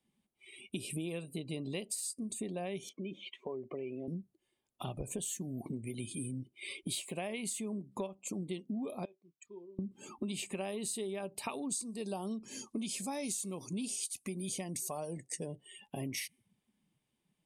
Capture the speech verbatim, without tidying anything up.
Ich werde den letzten vielleicht nicht vollbringen, aber versuchen will ich ihn. Ich kreise um Gott, um den uralten Turm, und ich kreise Jahrtausende lang, und ich weiß noch nicht, bin ich ein Falke, ein Sch